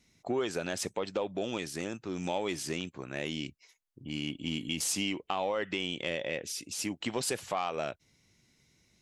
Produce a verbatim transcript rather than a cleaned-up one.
coisa, né? Você pode dar o bom exemplo e o mau exemplo, né? E, e, e, e se a ordem, é, é, se, se o que você fala